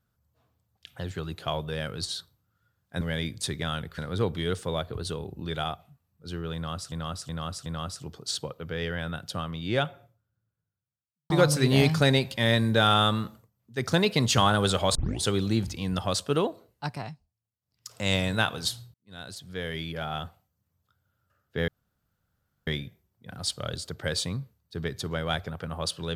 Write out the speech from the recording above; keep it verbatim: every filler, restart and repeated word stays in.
It was really cold there. It was, and ready to go. And it was all beautiful, like it was all lit up. It was a really nicely, nicely, nicely, nice little spot to be around that time of year. We got oh, to the yeah. new clinic, and um, the clinic in China was a hospital, so we lived in the hospital. Okay. And that was, you know, it's very, uh, very, very, you know, I suppose depressing to be to be waking up in a hospital